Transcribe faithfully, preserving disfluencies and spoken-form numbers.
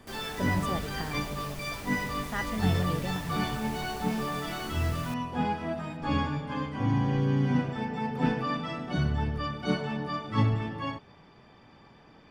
คุณน้องสวัสดีค่ะทราบใช่ไหมวันนี้เรียกมาทำไม